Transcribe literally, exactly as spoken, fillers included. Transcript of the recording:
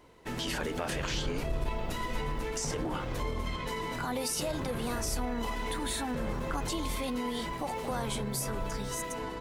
Qu'il fallait pas faire chier, c'est moi. Quand le ciel devient sombre, tout sombre, quand il fait nuit, pourquoi je me sens triste ?